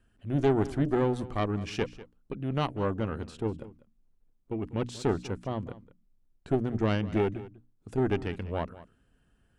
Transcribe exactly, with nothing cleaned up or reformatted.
I knew there were three barrels of powder in the ship, but knew not where our gunner had stowed them. But with much search I found them, two of them dry and good, the third had taken water.